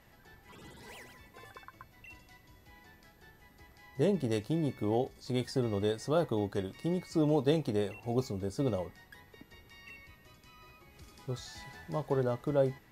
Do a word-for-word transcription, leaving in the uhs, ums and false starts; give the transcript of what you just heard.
電気で筋肉を刺激するので素早く動ける。筋肉痛も電気でほぐすのですぐ治る。よし。まあこれ落雷